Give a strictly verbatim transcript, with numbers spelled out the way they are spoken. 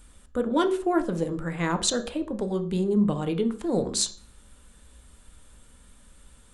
but one-fourth of them, perhaps, are capable of being embodied in films.